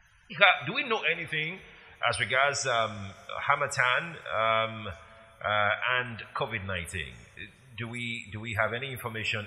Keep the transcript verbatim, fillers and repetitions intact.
Do we know anything as regards um, Harmattan um, uh, and COVID nineteen? Do we do we have any information